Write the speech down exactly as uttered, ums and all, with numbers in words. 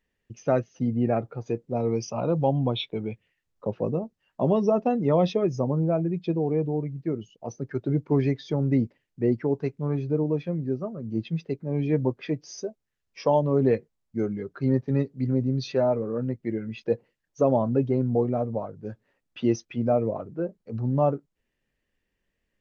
Piksel C D'ler, kasetler vesaire bambaşka bir kafada. Ama zaten yavaş yavaş zaman ilerledikçe de oraya doğru gidiyoruz. Aslında kötü bir projeksiyon değil. Belki o teknolojilere ulaşamayacağız ama geçmiş teknolojiye bakış açısı şu an öyle görülüyor. Kıymetini bilmediğimiz şeyler var. Örnek veriyorum, işte zamanında Game Boy'lar vardı, P S P'ler vardı. E bunlar